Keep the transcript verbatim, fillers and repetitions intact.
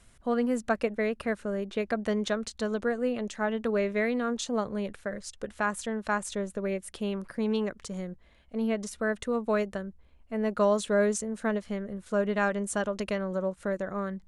Holding his bucket very carefully, Jacob then jumped deliberately and trotted away very nonchalantly at first, but faster and faster as the waves came creaming up to him, and he had to swerve to avoid them, and the gulls rose in front of him and floated out and settled again a little further on.